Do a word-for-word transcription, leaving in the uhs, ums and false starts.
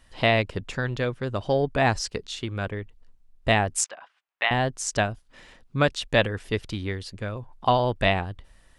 Hag had turned over the whole basket, she muttered. Bad stuff, bad stuff. Much better fifty years ago. All bad.